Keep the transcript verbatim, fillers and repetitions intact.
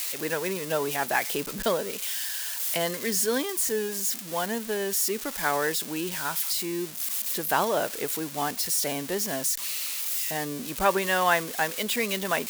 We don't, we don't even know we have that capability. And resilience is one of the superpowers we have to develop if we want to stay in business. And you probably know I'm I'm entering into my